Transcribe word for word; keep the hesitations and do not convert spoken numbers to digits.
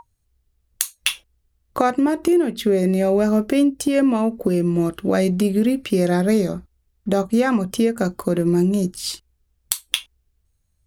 Kot matin ocwer-ni oweko piny tye ma okwe mot wa i digri pyera aryo dok yamo tye ka kodo mangich.